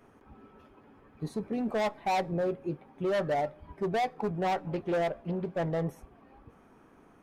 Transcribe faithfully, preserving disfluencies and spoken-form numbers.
The Supreme Court had made it clear that Quebec could not declare independence.